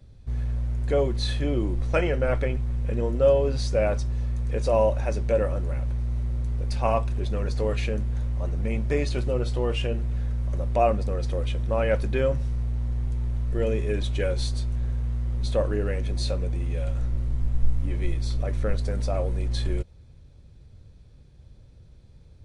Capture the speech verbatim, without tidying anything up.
Go to plenty of mapping, and you'll notice that it's all has a better unwrap. The top, there's no distortion. On the main base, there's no distortion. On the bottom, there's no distortion. And all you have to do really is just start rearranging some of the uh, U Vs. Like for instance, I will need to